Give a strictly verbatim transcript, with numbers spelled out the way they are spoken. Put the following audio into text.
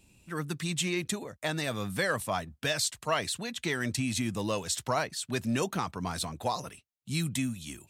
of the P G A Tour, and they have a verified best price, which guarantees you the lowest price with no compromise on quality. You do you.